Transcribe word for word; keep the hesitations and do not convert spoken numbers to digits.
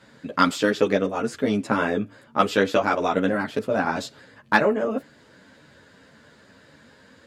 I'm sure she'll get a lot of screen time. I'm sure she'll have a lot of interactions with Ash. I don't know if